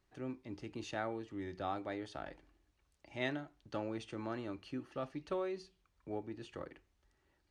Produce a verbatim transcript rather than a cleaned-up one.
bathroom and taking showers with your dog by your side. Hannah, don't waste your money on cute fluffy toys, will be destroyed.